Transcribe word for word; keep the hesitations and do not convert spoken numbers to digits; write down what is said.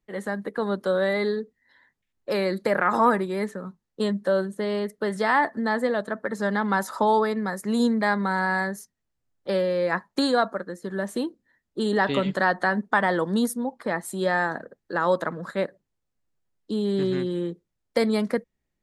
interesante como todo el, el terror y eso. Y entonces, pues ya nace la otra persona más joven, más linda, más eh, activa, por decirlo así, y la Sí. contratan para lo mismo que hacía la otra mujer. Ujú. Y tenían que